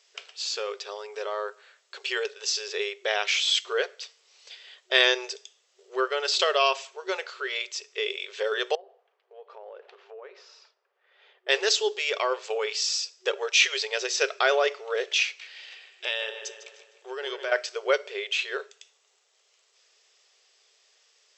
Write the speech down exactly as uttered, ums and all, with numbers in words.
So telling that our computer that this is a bash script. And we're going to start off, we're going to create a variable. We'll call it voice. And this will be our voice that we're choosing. As I said, I like Rich. And we're going to go back to the web page here.